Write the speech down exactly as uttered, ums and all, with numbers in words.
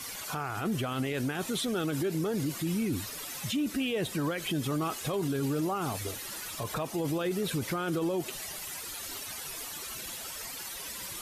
Hi, I'm John Ed Matheson, and a good Monday to you. G P S directions are not totally reliable. A couple of ladies were trying to locate